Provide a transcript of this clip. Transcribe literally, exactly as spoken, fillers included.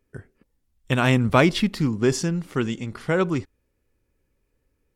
And I invite you to listen for the incredibly